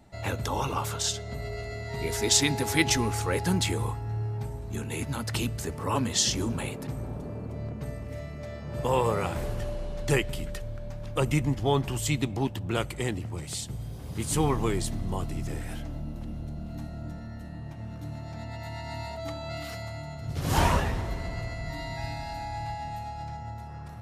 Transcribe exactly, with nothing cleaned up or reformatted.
helped all of us. If this individual threatened you, you need not keep the promise you made. All right, take it. I didn't want to see the boot black anyways. It's always muddy there.